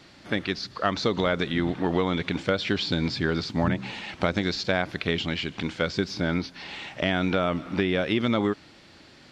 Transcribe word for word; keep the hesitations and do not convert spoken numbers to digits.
I think it's, I'm so glad that you were willing to confess your sins here this morning, but I think the staff occasionally should confess its sins. And um, the uh, even though we were